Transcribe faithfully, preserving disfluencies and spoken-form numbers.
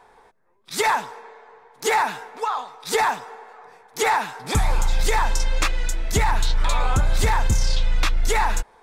Yeah, yeah, whoa, yeah, yeah, yeah, yeah, yeah, yeah, yeah.